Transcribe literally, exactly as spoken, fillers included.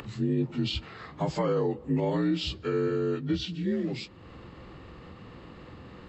Vinícius, Rafael, nós é, decidimos